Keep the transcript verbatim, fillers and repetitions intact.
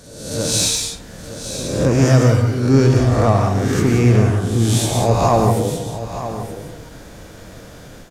that we have a good uh, Creator who's all powerful.